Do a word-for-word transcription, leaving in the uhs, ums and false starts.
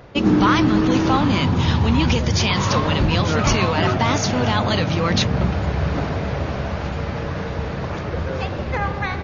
Bi-monthly phone-in when you get the chance to win a meal for two at a fast food outlet of your choice.